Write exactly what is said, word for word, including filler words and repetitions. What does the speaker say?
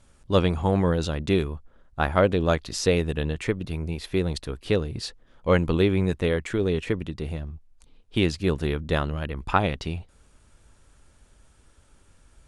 Loving Homer as I do, I hardly like to say that in attributing these feelings to Achilles, or in believing that they are truly attributed to him, he is guilty of downright impiety.